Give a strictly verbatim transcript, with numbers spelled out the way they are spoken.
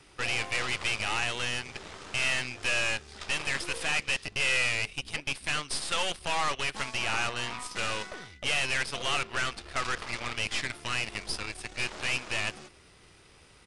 a very big island, and uh, then there's the fact that uh, he can be found so far away from the island, so yeah, there's a lot of ground to cover if you want to make sure to find him, so it's a good thing that